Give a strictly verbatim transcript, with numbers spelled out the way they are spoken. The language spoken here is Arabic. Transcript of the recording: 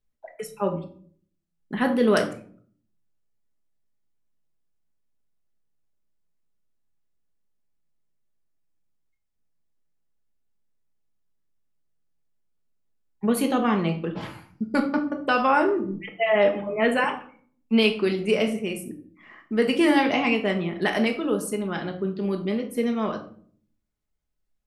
صحابي لحد دلوقتي. بصي طبعا ناكل. طبعا بلا منازع. ناكل دي اساسي. بعد كده نعمل اي حاجه تانية، لا ناكل. والسينما، انا كنت مدمنه سينما وقت.